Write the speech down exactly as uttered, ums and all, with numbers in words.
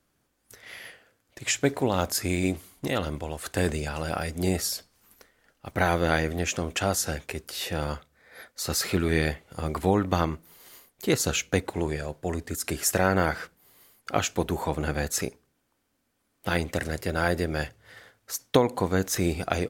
Tých špekulácií nielen bolo vtedy, ale aj dnes. A práve aj v dnešnom čase, keď sa schyľuje k voľbám, tie sa špekuluje o politických stranách až po duchovné veci. Na internete nájdeme toľko vecí aj